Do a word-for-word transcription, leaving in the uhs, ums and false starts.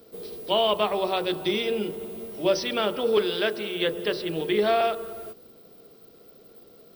طابع هذا الدين وسماته التي يتسم بها